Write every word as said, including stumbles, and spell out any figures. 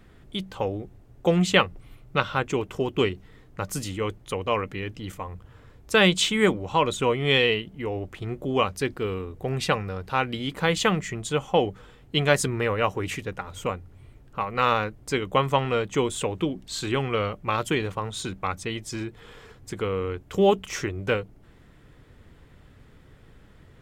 一头攻向，那他就脱队，那自己又走到了别的地方。在七月五号的时候，因为有评估啊，这个公象呢，他离开象群之后，应该是没有要回去的打算。好，那这个官方呢，就首度使用了麻醉的方式，把这一只这个脱群的